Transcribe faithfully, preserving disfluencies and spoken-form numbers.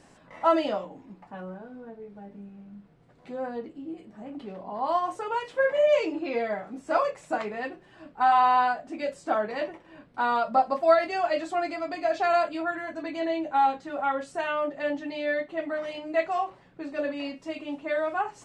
Amio. Hello, everybody. Good e Thank you all so much for being here. I'm so excited uh, to get started. Uh, but before I do, I just want to give a big shout out, you heard her at the beginning, uh, to our sound engineer, Kimberly Nickel, who's going to be taking care of us.